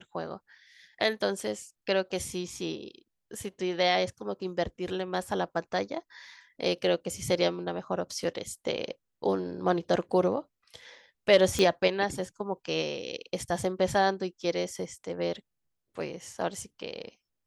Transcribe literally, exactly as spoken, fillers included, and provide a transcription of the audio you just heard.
juego. Entonces, creo que sí, sí, si tu idea es como que invertirle más a la pantalla, eh, creo que sí sería una mejor opción este, un monitor curvo. Pero si apenas es como que estás empezando y quieres este, ver, pues ahora sí que